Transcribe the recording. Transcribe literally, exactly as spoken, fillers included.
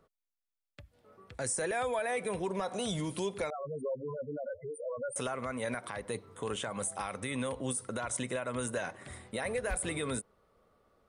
Assalomu alaykum hurmatli YouTube kanalimiz obunachilari. Sizlar bilan yana qayta ko'rishamiz Arduino uz darsliklarimizda. Yangi darsligimiz